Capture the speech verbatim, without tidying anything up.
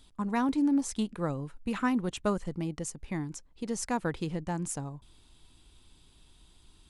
On rounding the mesquite grove, behind which both had made disappearance, he discovered he had done so.